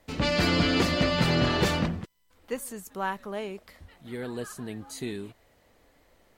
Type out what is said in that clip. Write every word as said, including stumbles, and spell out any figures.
This is Black Lake. You're listening to